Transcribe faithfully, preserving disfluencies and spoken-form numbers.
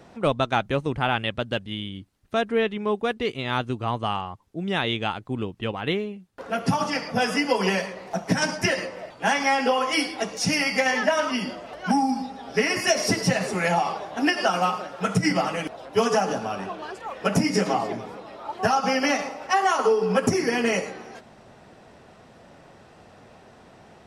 တော်ဘက်ကပြောဆိုထားတာနဲ့ပတ်သက်ပြီး Federal Democratic အင်အားစုခေါင်းဆောင်ဦးမြအေးကအခုလိုပြောပါတယ်။နှစ်ထောင်ချက်ဖွဲ့စည်းပုံရဲ့အခန်းတစ်နိုင်ငံတော်၏အခြေခံရမည်မူလေးဆယ့်ရှစ်ချက်ဆိုတဲ့ဟာအနှစ်သာရမထိပါနဲ့ပြောကြပြန်ပါလေမထိချင်ပါဘူးဒါပေမဲ့အဲ့ဒါကိုမထိဘဲနဲ့